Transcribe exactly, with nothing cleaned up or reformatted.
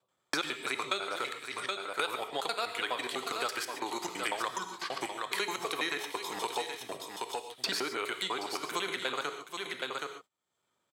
Si